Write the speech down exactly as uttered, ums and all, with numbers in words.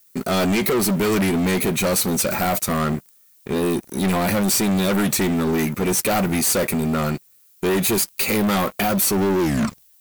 uh, Nico's ability to make adjustments at halftime, uh, you know, I haven't seen every team in the league, but it's got to be second to none. They just came out absolutely